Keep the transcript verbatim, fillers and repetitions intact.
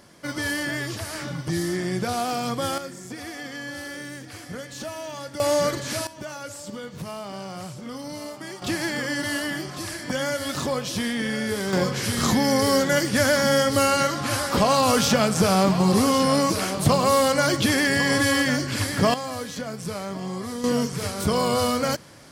دیدم از زیر چادر دست به پهلو میگیری، دل خوشی خونه من کاش ازم رو تو نگیری، کاش ازم رو تو نگیری.